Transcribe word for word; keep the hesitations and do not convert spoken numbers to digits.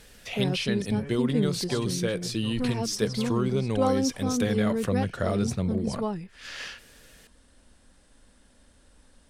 tension in building your skill set so you can step through the noise and stand out from the crowd as number one.